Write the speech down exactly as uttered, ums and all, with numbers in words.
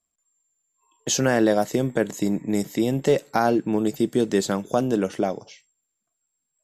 Es una delegación perteneciente al municipio de San Juan de los Lagos.